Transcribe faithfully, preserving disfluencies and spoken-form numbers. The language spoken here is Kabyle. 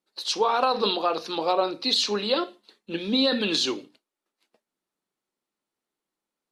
tettwaɛreḍem ɣer tmeɣra n tissulya n mmi amenzu.